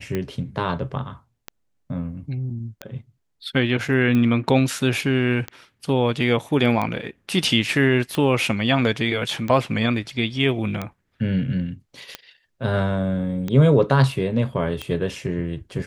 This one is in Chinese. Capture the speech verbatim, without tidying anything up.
是挺大的吧。嗯嗯，对。所以就是你们公司是做这个互联网的，具体是做什么样的这个承包什么样的这个业务呢？嗯嗯嗯，因为我大学那会儿学的是就